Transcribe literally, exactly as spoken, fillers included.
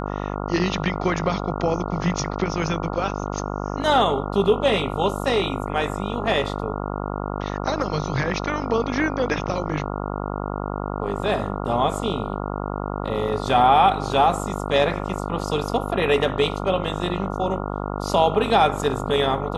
E a gente brincou de Marco Polo com vinte e cinco pessoas dentro do quarto. Não, tudo bem, vocês, mas e o resto? Ah, não, mas o resto era um bando de Neandertal mesmo. Pois é, então assim, é, já, já se espera que esses professores sofreram. Ainda bem que pelo menos eles não foram só obrigados, eles ganhavam